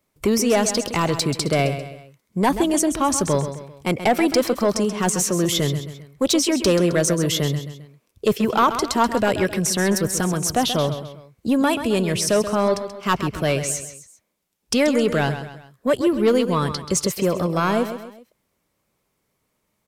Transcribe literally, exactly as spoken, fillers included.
enthusiastic attitude today. Nothing is impossible, and every difficulty has a solution, which is your daily resolution. If you opt to talk about your concerns with someone special, you might be in your so-called happy place. Dear Libra, what you really want is to feel alive